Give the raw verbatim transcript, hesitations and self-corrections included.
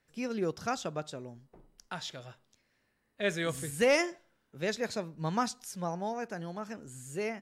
תזכיר לי אותך, שבת שלום. אשכרה. איזה יופי. זה, ויש לי עכשיו ממש צמרמורת, אני אומר לכם, זה